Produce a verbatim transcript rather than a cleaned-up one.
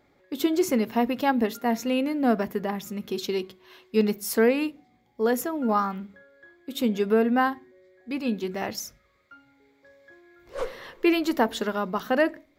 üçüncü sinif Happy Campers dərsliyinin növbəti dərsini keçirik. Unit three, Lesson one. üçüncü bölmə, birinci dərs. Birinci tapşırığa baxırıq.